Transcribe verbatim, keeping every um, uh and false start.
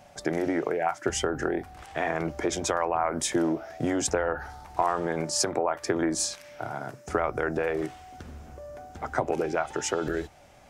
immediately after surgery, and patients are allowed to use their arm in simple activities uh, throughout their day a couple days after surgery.